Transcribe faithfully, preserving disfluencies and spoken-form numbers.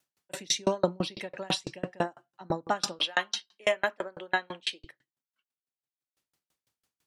afició a la música clàssica que, amb el pas dels anys, he anat abandonant un xic.